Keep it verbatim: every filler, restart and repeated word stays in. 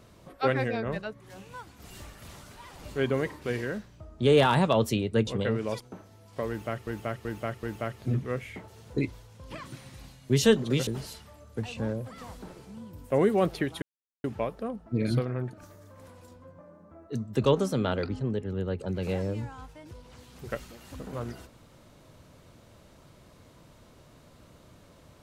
Go okay, in here, okay, no? Okay, that's good. Wait, don't make a play here. Yeah, yeah, I have ulti. Like, okay, we lost. Probably back, way back, way back, way back to the rush. We should, we should, for sure. Don't we want tier two bot though? Yeah. seven hundred. The goal doesn't matter. We can literally like end the game. Okay.